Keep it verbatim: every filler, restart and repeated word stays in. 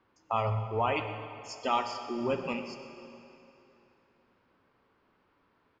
Are White Star's weapons.